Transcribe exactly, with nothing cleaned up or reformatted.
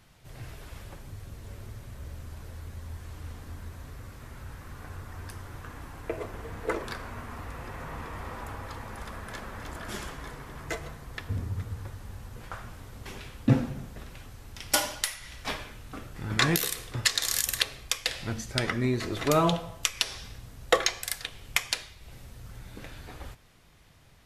Let's tighten these as well.